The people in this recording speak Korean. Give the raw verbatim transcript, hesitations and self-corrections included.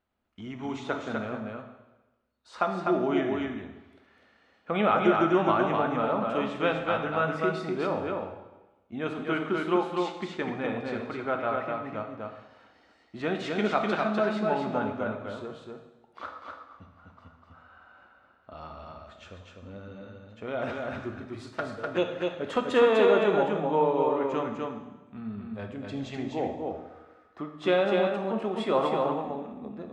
이 부 시작됐네요. 삼구오일. 형님 아들들도 많이 먹나요? 저희 집엔 아들만 셋인데요. 이 녀석들 클수록 식비 때문에 제 허리가 다 핍니다. 이제는 치킨을 각자 한 마리씩 먹는다니까요. 아, 그쵸. 네. 저희 아들도 비슷합니다. 첫째가 좀 먹은 거를 좀, 좀, 음, 네, 좀 진심이고, 둘째는 조금 조금씩 여러 번 먹는데,